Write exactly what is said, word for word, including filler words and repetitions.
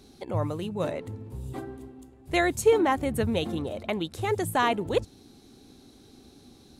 it normally would. There are two methods of making it, and we can't decide which